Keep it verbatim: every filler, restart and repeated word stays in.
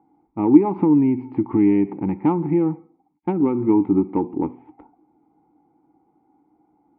Uh, we also need to create an account here, and let's go to the top left.